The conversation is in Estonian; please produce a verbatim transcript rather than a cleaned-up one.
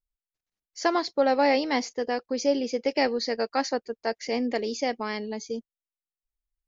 Samas pole vaja imestada, kui sellise tegevusega kasvatatakse endale ise vaenlasi.